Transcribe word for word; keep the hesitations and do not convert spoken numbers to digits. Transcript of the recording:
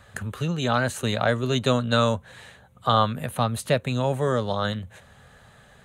Completely honestly, I really don't know um, if I'm stepping over a line